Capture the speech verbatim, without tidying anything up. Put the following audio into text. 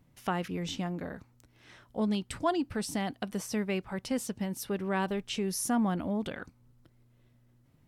five years younger. Only twenty percent of the survey participants would rather choose someone older.